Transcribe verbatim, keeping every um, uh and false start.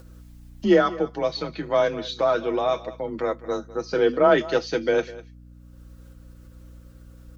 que é a população que vai no estádio lá para comprar, para celebrar, e que a C B F